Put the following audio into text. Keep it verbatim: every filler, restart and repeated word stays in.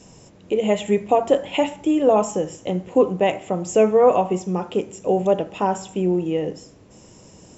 It has reported hefty losses and pulled back from several of its markets over the past few years